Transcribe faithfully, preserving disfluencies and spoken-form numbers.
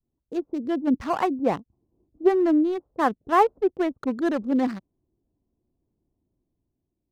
एसे गोजोनथाव आइडिया। जों नोंनि सारप्राइज रिक्वेस्टखौ गोरोबहोनो हायो।